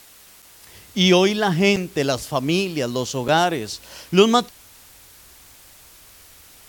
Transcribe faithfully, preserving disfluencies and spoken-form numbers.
Y hoy la gente, las familias, los hogares, los matrimonios